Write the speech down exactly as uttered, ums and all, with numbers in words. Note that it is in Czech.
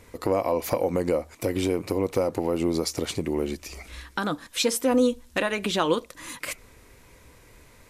Taková alfa omega. Takže tohle já považuji za strašně důležitý. Ano, všestranný Radek Žalud,